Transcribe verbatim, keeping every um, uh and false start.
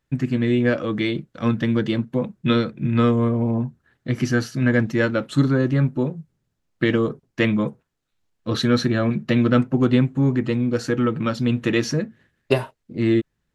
Gente que me diga, ok, aún tengo tiempo, no, no es quizás una cantidad absurda de tiempo, pero tengo, o si no sería un, tengo tan poco tiempo que tengo que hacer lo que más me interese. Ya.